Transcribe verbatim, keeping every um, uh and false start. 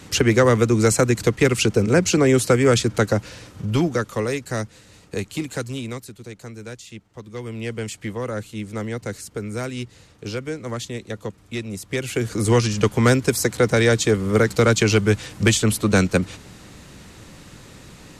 przebiegała według zasady kto pierwszy, ten lepszy, no i ustawiła się taka długa kolejka. Kilka dni i nocy tutaj kandydaci pod gołym niebem w śpiworach i w namiotach spędzali, żeby no właśnie jako jedni z pierwszych złożyć dokumenty w sekretariacie, w rektoracie, żeby być tym studentem.